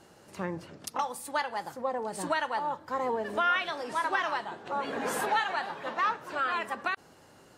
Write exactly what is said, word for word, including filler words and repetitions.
Turned. Oh, sweater weather. Sweater weather. Sweater weather. Oh, God, I went. Finally, sweater, sweater weather. weather. Oh. Sweater weather. About time. It's about